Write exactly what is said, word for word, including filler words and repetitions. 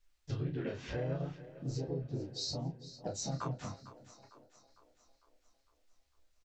Rue de la Fère, zéro deux, cent à Saint-Quentin.